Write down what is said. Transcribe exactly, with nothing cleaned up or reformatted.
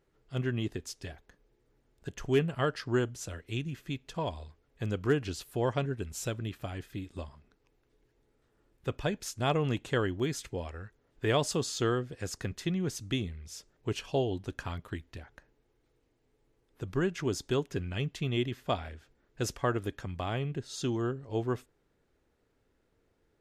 underneath its deck. The twin arch ribs are eighty feet tall, and the bridge is four hundred seventy-five feet long. The pipes not only carry wastewater, they also serve as continuous beams which hold the concrete deck. The bridge was built in nineteen eighty-five as part of the combined sewer over.